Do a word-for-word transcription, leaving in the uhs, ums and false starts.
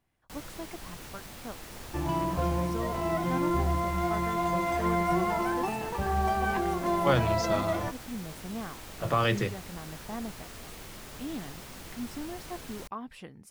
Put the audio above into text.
Looks like a patchwork quilt. As a result, not only is it harder to afford a school system, but ouais, non, ça... missing out, ça n'a pas arrêté. Economic benefits. And consumers have few options